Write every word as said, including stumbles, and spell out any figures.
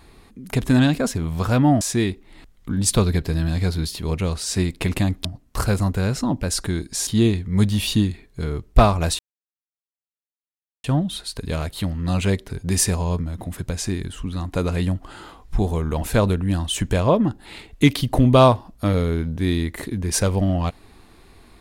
Captain America, c'est vraiment... c'est l'histoire de Captain America de Steve Rogers, c'est quelqu'un qui est très intéressant parce que ce qui est modifié euh, par la science, c'est-à-dire à qui on injecte des sérums qu'on fait passer sous un tas de rayons pour en faire de lui un super-homme, et qui combat euh, des, des savants